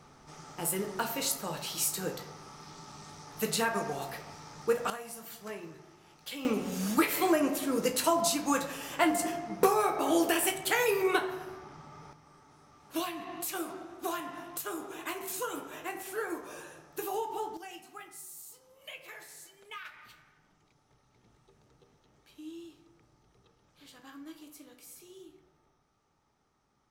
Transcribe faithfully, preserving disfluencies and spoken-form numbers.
As in uffish thought he stood, the Jabberwock, with eyes of flame, came riffling through the Tulgey Wood, and burbled as it came! One, two, one, two, and through, and through, the vorpal blades went snicker-snack! Puis, le Jabarnak est-il oxy?